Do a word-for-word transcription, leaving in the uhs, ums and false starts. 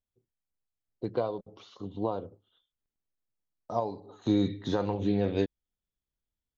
acaba por se revelar algo que, que já não vinha